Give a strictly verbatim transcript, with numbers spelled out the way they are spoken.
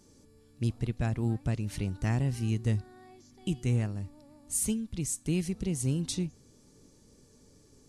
Me preparou para enfrentar a vida e dela sempre esteve presente